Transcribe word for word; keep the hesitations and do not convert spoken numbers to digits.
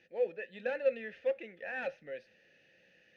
Whoa, that, you landed on your fucking ass, Merce.